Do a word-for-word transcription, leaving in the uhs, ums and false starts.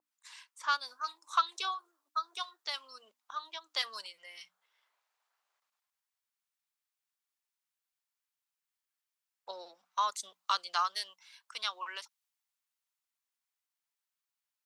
사는 환 환경 환경 때문 환경 때문이네. 어. 아 진 아니 나는 그냥 원래